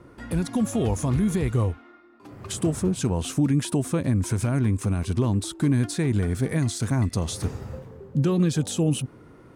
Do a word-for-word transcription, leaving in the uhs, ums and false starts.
en het comfort van Luvego. Stoffen zoals voedingsstoffen en vervuiling vanuit het land kunnen het zeeleven ernstig aantasten. Dan is het soms